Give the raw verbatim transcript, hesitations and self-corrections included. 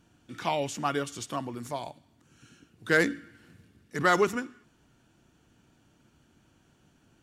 and cause somebody else to stumble and fall. Okay? Everybody with me?